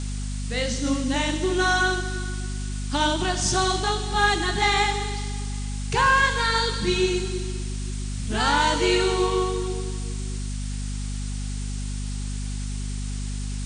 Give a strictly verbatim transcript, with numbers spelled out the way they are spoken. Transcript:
Ves l'Onèrdola, el bressol del Penedès, Canal vint Ràdio.